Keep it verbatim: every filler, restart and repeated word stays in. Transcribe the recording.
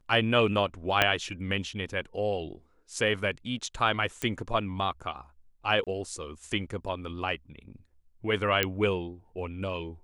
I know not why I should mention it at all, save that each time I think upon Maka, I also think upon the lightning, whether I will or no.